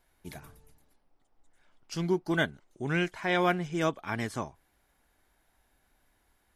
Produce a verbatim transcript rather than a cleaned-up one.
중국군은 오늘 타이완 해협 안에서